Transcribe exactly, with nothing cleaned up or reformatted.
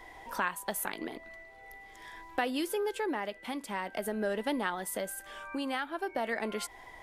class assignment. By using the dramatic pentad as a mode of analysis, we now have a better understanding